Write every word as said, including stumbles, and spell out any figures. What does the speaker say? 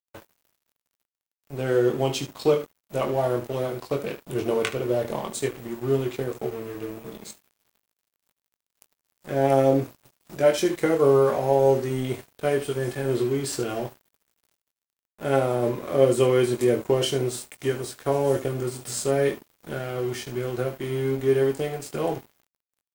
there, once you clip that wire and pull it out and clip it, there's no way to put it back on. So you have to be really careful when you're doing these. Um, that should cover all the types of antennas we sell. Um, as always, if you have questions, give us a call or come visit the site. Uh, we should be able to help you get everything installed.